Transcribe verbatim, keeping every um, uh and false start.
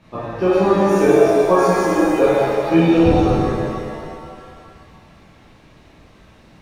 quatre-vingt-dix-sept trois cent cinquante-quatre Rivière-du-Val